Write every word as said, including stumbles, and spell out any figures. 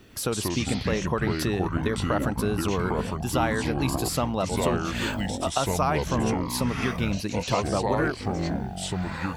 so to so speak, to and play speak according, play to, according their to preferences or preferences desires, or at least to some level. So, uh, aside from some of your games that you talked about, what are some of your